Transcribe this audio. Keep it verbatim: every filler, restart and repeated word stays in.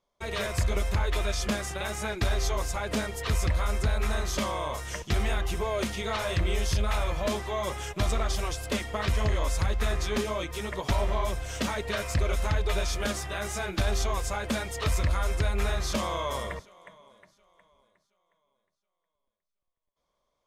作る態度で示す連戦伝承最善尽くす完全燃焼夢や希望生きがい見失う方向野ざらしのしつけ一般教養最低重要生き抜く方法背景作る態度で示す連戦伝承最善尽くす完全燃焼